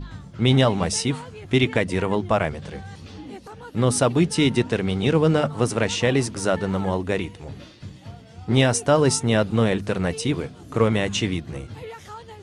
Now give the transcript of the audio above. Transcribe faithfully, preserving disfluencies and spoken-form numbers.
Менял массив, перекодировал параметры. Но события детерминированно возвращались к заданному алгоритму. Не осталось ни одной альтернативы, кроме очевидной.